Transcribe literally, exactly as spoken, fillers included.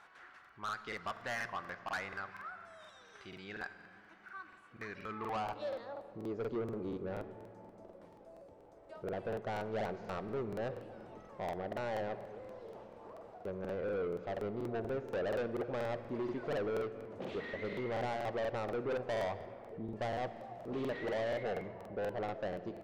มาเก็บบัฟแดงก่อนไปไฟนะครับทีนี้แหละดื่นรัวๆมีสกิลหนึ่งอีกนะครับเวลาตรงกลางหยาดสามหนึ่งนะออกมาได้ครับยังไงเอ่ยคาเรนี่มุมได้สวยแล้วเดินยกมาครับทีรีชิคใส่เลยเก็บคาเรนี่มาได้ครับแล้วทำด้วยเรื่องต่อยิงไปครับรีบร้อยครับผมโดนพลังแสงจิก